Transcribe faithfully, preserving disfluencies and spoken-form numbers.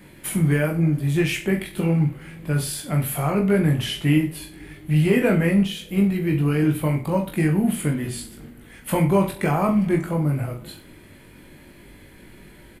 werden, dieses Spektrum, das an Farben entsteht, wie jeder Mensch individuell von Gott gerufen ist, von Gott Gaben bekommen hat.